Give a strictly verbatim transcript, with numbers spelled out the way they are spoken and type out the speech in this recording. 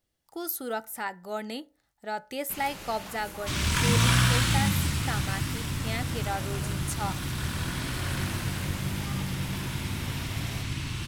को सुरक्षा गर्ने र त्यसलाई कब्जा गर्ने टोली एउटा सिक्कामाथि फ्याँकेर रोजिन्छ।